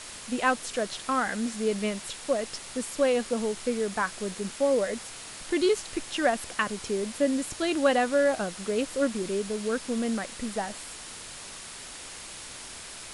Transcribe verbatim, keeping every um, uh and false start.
The outstretched arms, the advanced foot, the sway of the whole figure backwards and forwards, produced picturesque attitudes and displayed whatever of grace or beauty the workwoman might possess.